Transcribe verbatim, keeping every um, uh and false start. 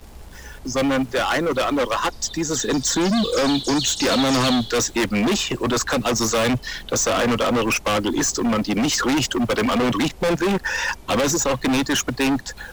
sondern der eine oder andere hat dieses Enzym ähm, und die anderen haben das eben nicht. Und es kann also sein, dass der ein oder andere Spargel isst und man die nicht riecht und bei dem anderen riecht man sie. Aber es ist auch genetisch bedingt